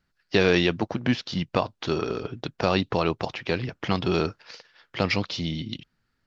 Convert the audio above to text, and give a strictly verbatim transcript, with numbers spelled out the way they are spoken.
Il y a, il y a beaucoup de bus qui partent de, de Paris pour aller au Portugal. Il y a plein de, plein de gens qui,